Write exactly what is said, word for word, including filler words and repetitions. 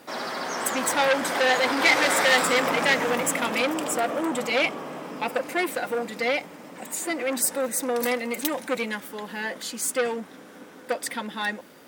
To be told that they can get her skirt in, but they don't know when it's coming, so I've ordered it. I've got proof that I've ordered it. I sent her into school this morning and it's not good enough for her. She's still got to come home.